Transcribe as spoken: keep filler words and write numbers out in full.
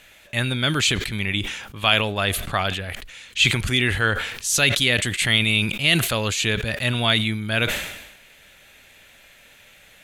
and the membership community, Vital Life Project. She completed her psychiatric training and fellowship at N Y U Medical